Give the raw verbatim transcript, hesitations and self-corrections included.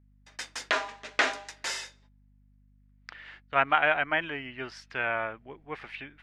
So I, I mainly used uh, with a few